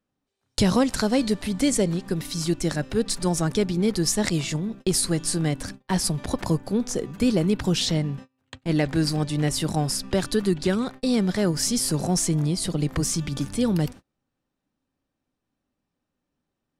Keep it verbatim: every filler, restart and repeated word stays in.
Carole travaille depuis des années comme physiothérapeute dans un cabinet de sa région et souhaite se mettre à son propre compte dès l'année prochaine. Elle a besoin d'une assurance perte de gain et aimerait aussi se renseigner sur les possibilités en matière